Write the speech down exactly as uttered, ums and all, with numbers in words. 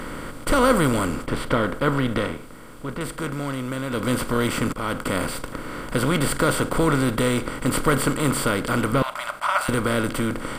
Tell everyone to start every day with this Good Morning Minute of Inspiration podcast, as we discuss a quote of the day and spread some insight on developing a positive attitude